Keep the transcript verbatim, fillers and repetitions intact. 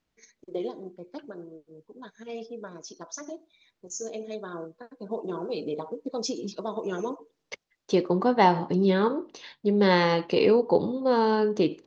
Thì đấy là một cái cách mà cũng là hay khi mà chị đọc sách ấy. Ngày xưa em hay vào các cái hội nhóm để để đọc. Thế còn chị, chị có vào hội nhóm không? Chị cũng có vào hội nhóm, nhưng mà kiểu cũng uh, chị